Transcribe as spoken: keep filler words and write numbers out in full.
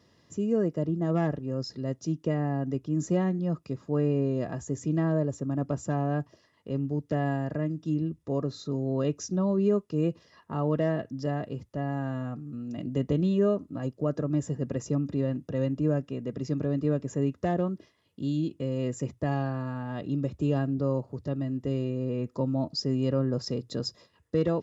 Sigo de Karina Barrios, la chica de quince años que fue asesinada la semana pasada en Buta Ranquil por su exnovio, que ahora ya está mm, detenido. Hay cuatro meses de prisión preven- preventiva que, de prisión preventiva que se dictaron y eh, se está investigando justamente cómo se dieron los hechos. Pero